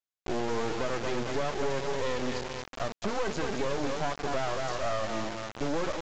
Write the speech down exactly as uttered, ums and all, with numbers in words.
or that are being dealt with. And uh, two ones as well, we talked about um, the word